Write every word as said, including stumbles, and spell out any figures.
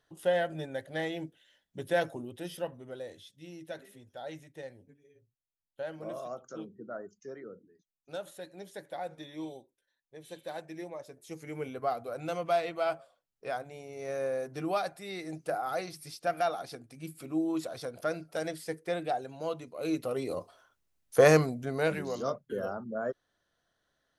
كفايه يا ابني انك نايم بتاكل وتشرب ببلاش، دي تكفي، انت عايز ايه تاني؟ فاهم؟ ونفسك اه اكتر من كده هيفتري ولا ايه؟ نفسك نفسك تعدي اليوم، نفسك تعدي اليوم عشان تشوف اليوم اللي بعده. انما بقى ايه بقى يعني؟ آه، دلوقتي انت عايز تشتغل عشان تجيب فلوس، عشان فانت نفسك ترجع للماضي بأي طريقة. فاهم دماغي ولا بالظبط يا إيه؟ عم.